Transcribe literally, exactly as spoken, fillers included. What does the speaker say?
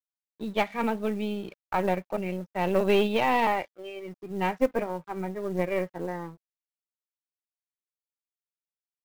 y ya jamás volví a hablar con él. O sea, lo veía en el gimnasio, pero jamás le volví a regresar la...